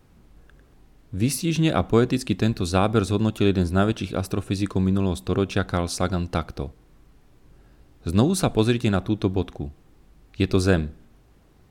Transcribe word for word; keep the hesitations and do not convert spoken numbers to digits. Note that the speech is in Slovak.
Výstižne a poeticky tento záber zhodnotil jeden z najväčších astrofyzikov minulého storočia Carl Sagan takto. Znovu sa pozrite na túto bodku. Je to Zem.